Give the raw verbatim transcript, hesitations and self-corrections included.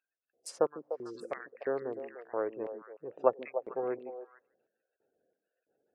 Some of these are German in origin, reflecting the origin